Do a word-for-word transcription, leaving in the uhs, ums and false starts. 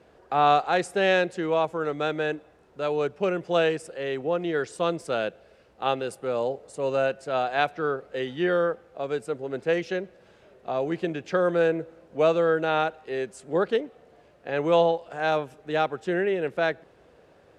Uh, I stand to offer an amendment that would put in place a one-year sunset on this bill so that uh, after a year of its implementation, uh, we can determine whether or not it's working, and we'll have the opportunity, and in fact,